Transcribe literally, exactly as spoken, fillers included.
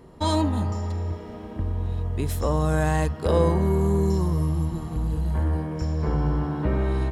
Before I go,